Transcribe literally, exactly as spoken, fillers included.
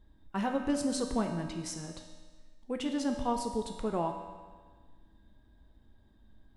"I have a business appointment," he said, "which it is impossible to put off."